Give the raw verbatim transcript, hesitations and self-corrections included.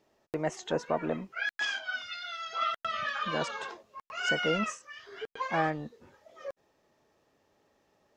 image stress problem. Just settings and